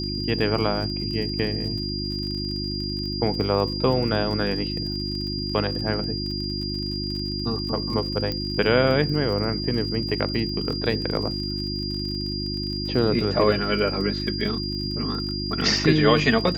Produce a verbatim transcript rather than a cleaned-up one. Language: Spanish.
quiere verla, que, que, que como que lo adoptó una, una alienígena. Ponele, algo así. Uh -huh. Va por ahí. Pero es nuevo, ¿no? Tiene veinte capítulos, treinta capaz. Yo sí, está bueno verlo al principio. Pero bueno, bueno sí. Que llegó Gino cuatro.